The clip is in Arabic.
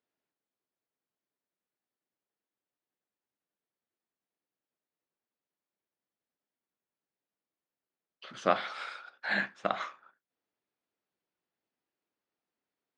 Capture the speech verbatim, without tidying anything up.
صح، صح.